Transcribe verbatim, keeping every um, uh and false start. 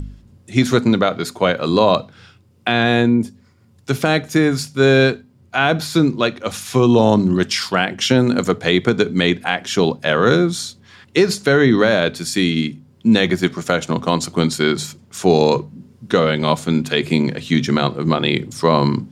He's written about this quite a lot. And the fact is that absent like a full-on retraction of a paper that made actual errors, it's very rare to see negative professional consequences for going off and taking a huge amount of money from